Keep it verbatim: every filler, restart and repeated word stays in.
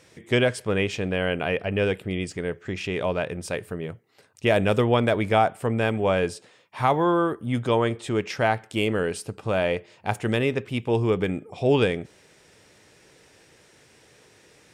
Good explanation there. And I, I know the community is going to appreciate all that insight from you. Yeah, another one that we got from them was, how are you going to attract gamers to play after many of the people who have been holding